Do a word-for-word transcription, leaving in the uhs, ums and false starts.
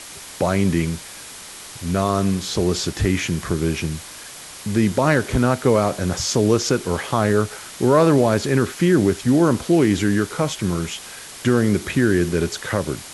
binding non-solicitation provision. The buyer cannot go out and solicit or hire or otherwise interfere with your employees or your customers during the period that it's covered.